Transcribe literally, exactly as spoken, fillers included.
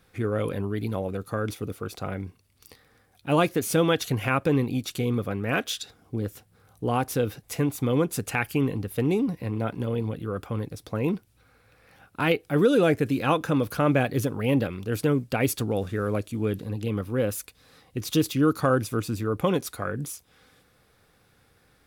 hero and reading all of their cards for the first time. I like that so much can happen in each game of Unmatched, with lots of tense moments attacking and defending and not knowing what your opponent is playing. I, I really like that the outcome of combat isn't random. There's no dice to roll here like you would in a game of Risk. It's just your cards versus your opponent's cards.